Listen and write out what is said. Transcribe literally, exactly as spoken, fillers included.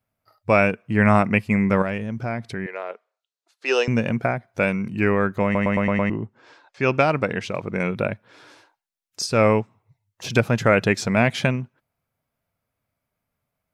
but you're not making the right impact, or you're not feeling the impact, then you're going, going, going to feel bad about yourself at the end of the day. So you should definitely try to take some action.